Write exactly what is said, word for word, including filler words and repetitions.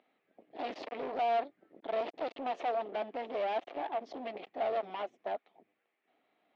En su lugar, restos más abundantes de Asia han suministrado más datos.